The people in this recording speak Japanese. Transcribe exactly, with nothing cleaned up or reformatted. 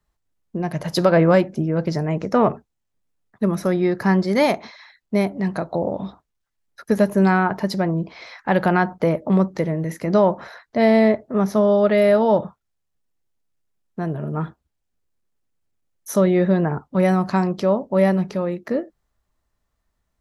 なんか立場が弱いっていうわけじゃないけど、でもそういう感じで、ね、なんかこう、複雑な立場にあるかなって思ってるんですけど、で、まあそれを、なんだろうな、そういうふうな親の環境、親の教育